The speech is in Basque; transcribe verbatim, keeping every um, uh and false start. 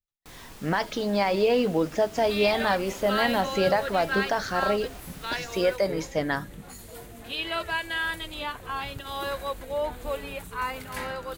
Makinaiei bultzatzaileen abizenen hasierak batuta jarri zieten izena. Kilo Bananen, ja, ein Euro, Brokkoli, ein Euro.